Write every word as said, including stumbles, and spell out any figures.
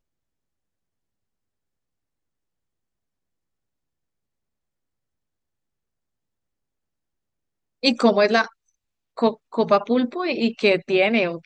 ¿Y cómo es la co- copa pulpo y, y qué tiene?